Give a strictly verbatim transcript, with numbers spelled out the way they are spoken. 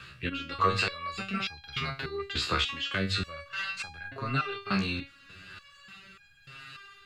Wiem, że do końca ona zapraszał też na te uroczystości mieszkańców Sabreku, no ale pani